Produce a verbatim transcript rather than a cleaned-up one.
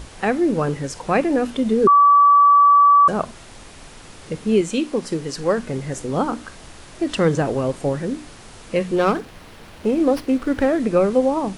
Everyone has quite enough to do. So, if he is equal to his work and his luck, it turns out well for him. If not, he must be prepared to go to the wall.